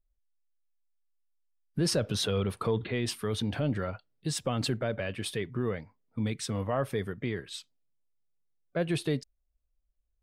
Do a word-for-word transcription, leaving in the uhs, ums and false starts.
This episode of Cold Case Frozen Tundra is sponsored by Badger State Brewing, who makes some of our favorite beers. Badger State's